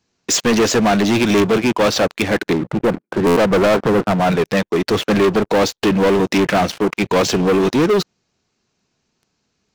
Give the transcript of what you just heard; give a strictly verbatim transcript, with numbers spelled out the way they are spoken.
इसमें जैसे मान लीजिए कि लेबर की कॉस्ट आपकी हट गई, ठीक है, तो जैसे आप बाजार से अगर सामान लेते हैं कोई, तो उसमें लेबर कॉस्ट इन्वॉल्व होती है, ट्रांसपोर्ट की कॉस्ट इन्वॉल्व होती है, तो